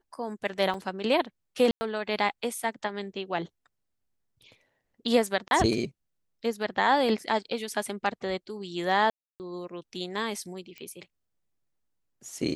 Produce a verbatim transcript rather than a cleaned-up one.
con perder a un familiar, que el dolor era exactamente igual. Y es verdad, Sí, es verdad, el- a- ellos hacen parte de tu vida, tu rutina, es muy difícil. sí.